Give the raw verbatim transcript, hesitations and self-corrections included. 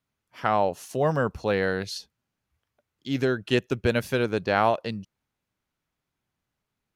how former players either get the benefit of the doubt and